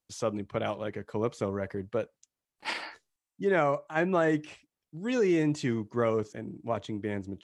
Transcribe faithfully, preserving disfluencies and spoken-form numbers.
suddenly put out like a Calypso record. But, you know, I'm like really into growth and watching bands